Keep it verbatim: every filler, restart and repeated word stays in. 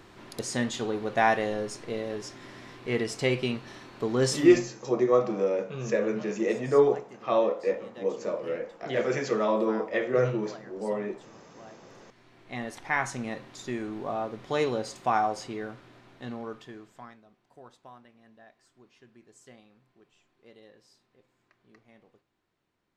essentially what that is, is it is taking the list. He is holding on to the mm. seven jersey, and you know how that works out, right? Yep. Ever since Ronaldo, everyone who's worn it. And it's passing it to uh, the playlist files here in order to find the corresponding index, which should be the same, which it is if you handle the